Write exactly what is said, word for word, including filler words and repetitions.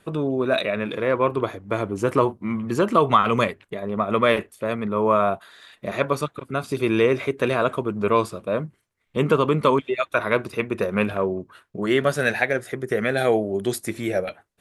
برضه لا يعني القرايه برضه بحبها، بالذات لو بالذات لو معلومات، يعني معلومات فاهم اللي هو، يعني احب اثقف نفسي في اللي هي الحته ليها علاقه بالدراسه فاهم. انت طب انت قول لي ايه اكتر حاجات بتحب تعملها و... وايه مثلا الحاجه اللي بتحب تعملها ودوست فيها بقى؟